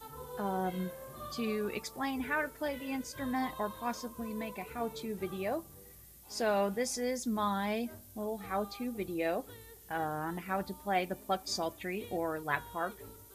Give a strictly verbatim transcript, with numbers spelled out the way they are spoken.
um, to explain how to play the instrument or possibly make a how-to video. So this is my little how-to video uh, on how to play the plucked psaltery or lap harp.